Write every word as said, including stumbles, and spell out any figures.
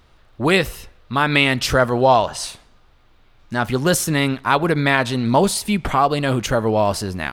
with my man Trevor Wallace. Now, if you're listening, I would imagine most of you probably know who Trevor Wallace is now.